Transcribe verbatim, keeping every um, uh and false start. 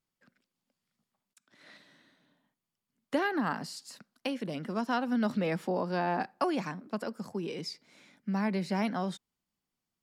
Daarnaast, even denken, wat hadden we nog meer voor... Uh, oh ja, wat ook een goede is. Maar er zijn al